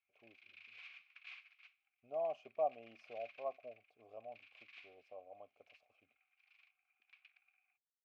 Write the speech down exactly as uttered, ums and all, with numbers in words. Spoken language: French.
tout. Non, je sais pas, mais il se rend pas compte vraiment du truc que ça va vraiment être catastrophique.